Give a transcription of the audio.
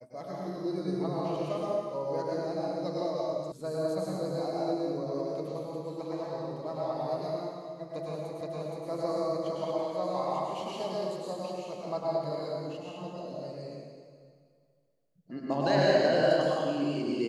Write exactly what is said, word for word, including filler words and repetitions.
فاخر حاجه الجزء اللي انا هشوفها ويبقى انا عندك زي مثلا زي اعلان وانت تحط كل حاجه بطريقه معينه، انت تحط كذا تشرح كذا مش شرط مش احمد مش احمد يعني. ما هو ده ده صاحبي